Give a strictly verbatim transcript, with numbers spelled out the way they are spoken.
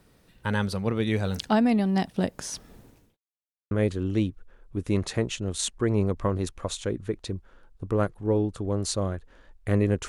and Amazon. What about you, Helen? I'm only on Netflix. Made a leap with the intention of springing upon his prostrate victim. The black rolled to one side, and in a